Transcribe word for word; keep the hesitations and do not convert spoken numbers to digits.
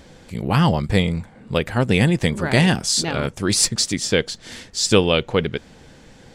Wow, I'm paying like hardly anything for right. gas. No. Uh, three sixty-six, still uh, quite a bit